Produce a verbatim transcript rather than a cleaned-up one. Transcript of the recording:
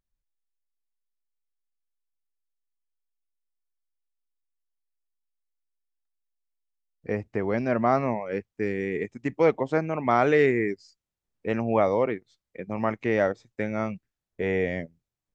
Este, bueno, hermano, este, este tipo de cosas normales en los jugadores. Es normal que a veces tengan eh,